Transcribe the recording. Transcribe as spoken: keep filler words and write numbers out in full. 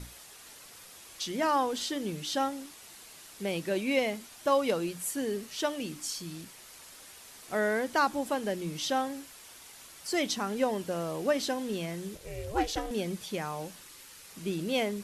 只要是女生，每个月都有一次生理期，而大部分的女生最常用的卫生棉与卫生棉条里面